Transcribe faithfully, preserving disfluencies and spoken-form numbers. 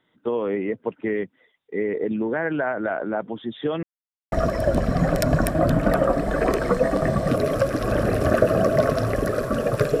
todo, y es porque eh, el lugar, la, la, la posición.